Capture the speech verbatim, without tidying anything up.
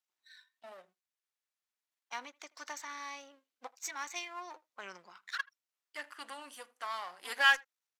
어. 야메테 쿠다사이. 먹지 마세요. 막 이러는 거야. 야 그거 너무 귀엽다. 얘가